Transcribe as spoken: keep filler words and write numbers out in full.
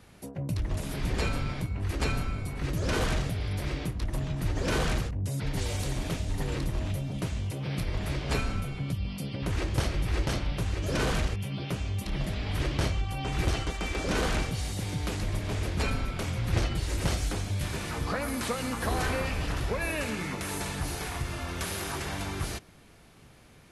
Crimson Carnage wins!